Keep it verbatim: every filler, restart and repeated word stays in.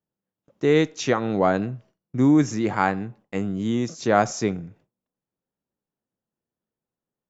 Teh Cheang Wan Loo Zihan and Yee Chia Hsing